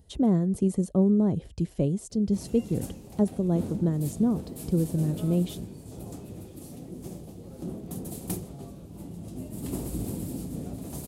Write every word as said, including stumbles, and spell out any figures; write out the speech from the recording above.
Each man sees his own life defaced and disfigured, as the life of man is not to his imagination.